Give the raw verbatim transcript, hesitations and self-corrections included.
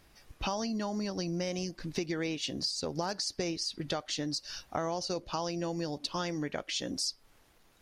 Polynomially many configurations, so log space reductions are also polynomial time reductions.